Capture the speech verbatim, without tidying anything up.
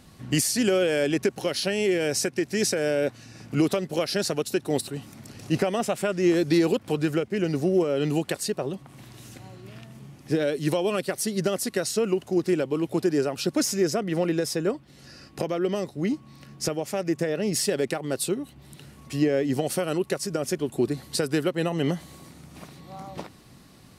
Ici, l'été prochain, cet été, l'automne prochain, ça va tout être construit. Ils commencent à faire des, des routes pour développer le nouveau, euh, le nouveau quartier par là. Euh, il va y avoir un quartier identique à ça de l'autre côté, là-bas, l'autre côté des arbres. Je ne sais pas si les arbres, ils vont les laisser là. Probablement que oui. Ça va faire des terrains ici avec arbres matures. Puis euh, ils vont faire un autre quartier identique de l'autre côté. Ça se développe énormément.